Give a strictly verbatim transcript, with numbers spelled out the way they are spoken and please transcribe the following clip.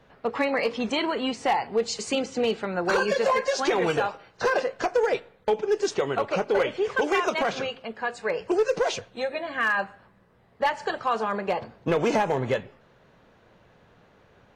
But Kramer, if he did what you said, which seems to me from the way cut you just explained yourself... Cut it. Cut the rate. Open the discount window. Okay, cut the rate. If he comes out next pressure. week and cuts rates... Relieve the pressure. You're going to have... That's going to cause Armageddon. No, we have Armageddon.